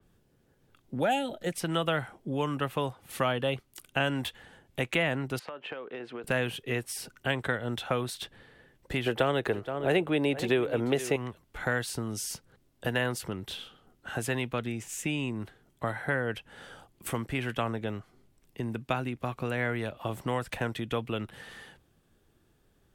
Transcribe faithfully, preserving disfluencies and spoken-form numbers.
Well, it's another wonderful Friday, and again, the Sod Show is without its anchor and host, Peter Donegan. I think we need to do a missing persons announcement. Has anybody seen or heard from Peter Donegan in the Ballybockle area of North County Dublin?